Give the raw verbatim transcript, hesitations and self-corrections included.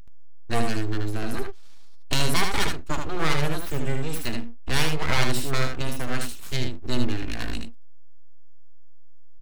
değerlendirmemiz lazım. E, zaten toplum varlığını sürdürdüyse, yani bu ayrışma bir savaş şey demiyorum yani.